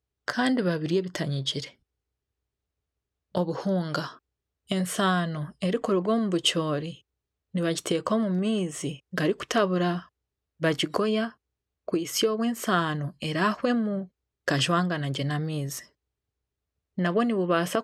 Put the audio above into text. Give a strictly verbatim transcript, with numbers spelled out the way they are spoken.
kandi babirya ebitanyigire. Obuhunga, ensaano erikuruga omu bucoori nibagiteeka omu maizi garikutabura bagigoya kuhitsya obwo ensaano erahwemu ekajwangana gye n'amaizi. Nabwo nibubaasa